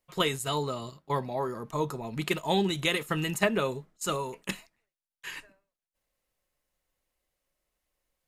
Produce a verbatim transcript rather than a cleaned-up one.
play Zelda or Mario or Pokemon. We can only get it from Nintendo. So